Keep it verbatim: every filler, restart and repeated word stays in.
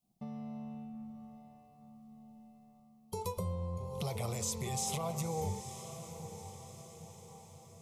Legal S B S Radio.